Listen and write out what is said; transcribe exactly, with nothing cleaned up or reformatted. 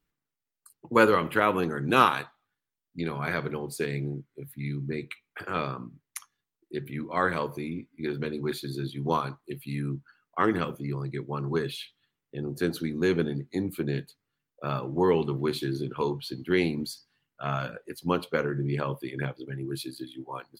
whether I'm traveling or not, you know, I have an old saying, if you make, um, if you are healthy, you get as many wishes as you want. If you aren't healthy, you only get one wish. And since we live in an infinite uh, world of wishes and hopes and dreams, uh, it's much better to be healthy and have as many wishes as you want,